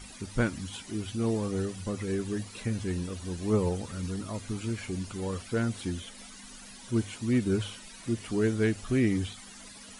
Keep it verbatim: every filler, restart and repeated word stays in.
Repentance is no other but a recanting of the will and an opposition to our fancies, which lead us which way they please,